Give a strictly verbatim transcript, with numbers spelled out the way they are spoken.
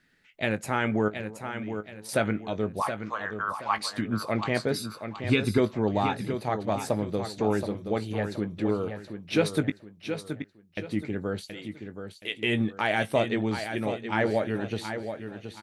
at a time where at a time where seven other black seven other black students on campus on campus he had to go through a lot. He talked about some of those stories of what he had to endure just to be just to be at Duke University. And I, I thought it was, you know, I want you to just I want you to just